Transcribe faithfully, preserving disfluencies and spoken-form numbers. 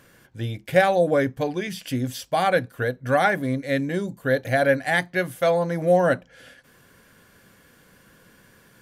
The Callaway police chief spotted Critt driving and knew Critt had an active felony warrant.